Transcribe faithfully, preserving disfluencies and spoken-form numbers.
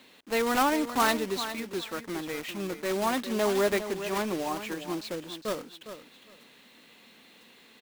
They were not inclined to dispute this recommendation, but they wanted to know where they could join the Watchers when so disposed.